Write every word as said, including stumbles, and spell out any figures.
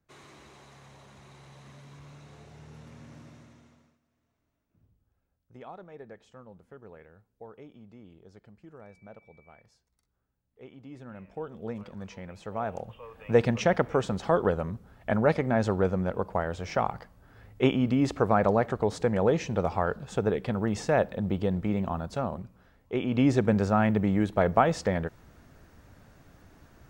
The Automated External Defibrillator, or A E D, is a computerized medical device. A E Ds are an important link in the chain of survival. They can check a person's heart rhythm and recognize a rhythm that requires a shock. A E Ds provide electrical stimulation to the heart so that it can reset and begin beating on its own. A E Ds have been designed to be used by bystanders